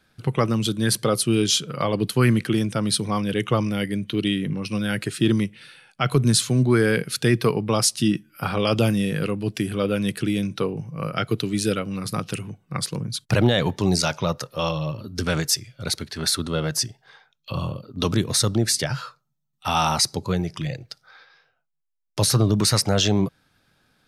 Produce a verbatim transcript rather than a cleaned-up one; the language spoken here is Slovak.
Pokladám, že dnes pracuješ, alebo tvojimi klientami sú hlavne reklamné agentúry, možno nejaké firmy. Ako dnes funguje v tejto oblasti hľadanie roboty, hľadanie klientov? Ako to vyzerá u nás na trhu na Slovensku? Pre mňa je úplný základ uh, dve veci, respektíve sú dve veci. Uh, dobrý osobný vzťah a spokojný klient. Poslednú dobu sa snažím